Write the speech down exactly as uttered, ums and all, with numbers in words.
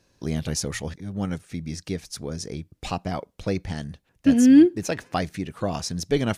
antisocial. One of Phoebe's gifts was a pop-out playpen that's mm-hmm. it's like five feet across, and it's big enough